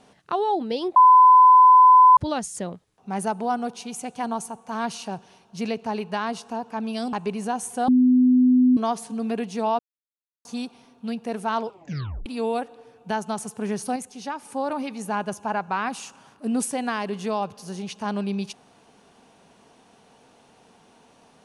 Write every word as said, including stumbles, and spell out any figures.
ao aumento da população. Mas a boa notícia é que a nossa taxa de letalidade está caminhando para a estabilização. O nosso número de óbitos aqui no intervalo anterior das nossas projeções, que já foram revisadas para baixo. No cenário de óbitos, a gente está no limite